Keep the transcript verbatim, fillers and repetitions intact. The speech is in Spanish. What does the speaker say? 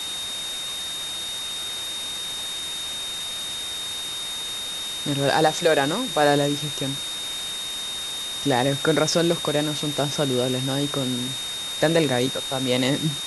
A la flora, ¿no? Para la digestión. Claro, con razón los coreanos son tan saludables, ¿no? Y con tan delgaditos también, ¿eh?